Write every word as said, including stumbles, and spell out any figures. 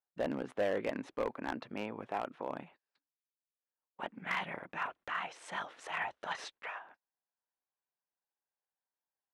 Then was there again spoken unto me without voice, What matter about thyself, Zarathustra?